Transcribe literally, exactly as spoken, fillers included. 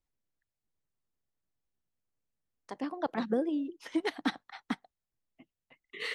Tapi aku nggak pernah beli.